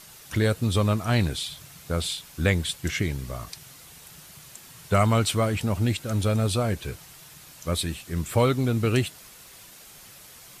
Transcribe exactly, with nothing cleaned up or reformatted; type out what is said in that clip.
klärten, sondern eines, das längst geschehen war. Damals war ich noch nicht an seiner Seite. Was ich im folgenden Bericht